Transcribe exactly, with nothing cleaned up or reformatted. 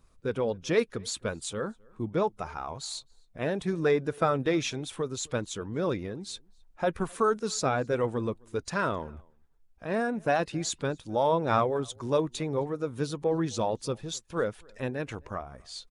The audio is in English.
that old Jacob Spencer, who built the house, and who laid the foundations for the Spencer millions, had preferred the side that overlooked the town, and that he spent long hours gloating over the visible results of his thrift and enterprise.